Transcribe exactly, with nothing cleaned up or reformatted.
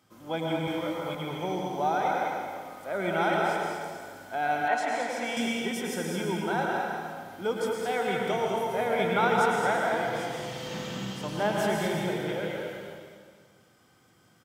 When you, when you hold Y, very nice. And as you can see, this is a new map. Looks very dope, very nice graphics. Some Lancer gameplay here.